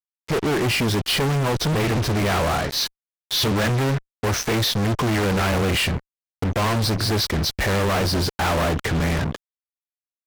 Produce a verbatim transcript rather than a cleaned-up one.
Hitler issues a chilling ultimatum to the Allies: surrender or face nuclear annihilation. The bomb's existence paralyzes Allied command.